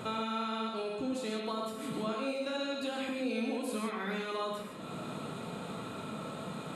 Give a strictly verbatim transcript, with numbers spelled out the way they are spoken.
كشطت وإذا الجحيم سعرت